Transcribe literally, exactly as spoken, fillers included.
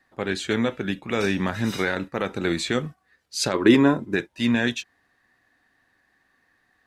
Apareció en la película de imagen real para televisión "Sabrina the Teenage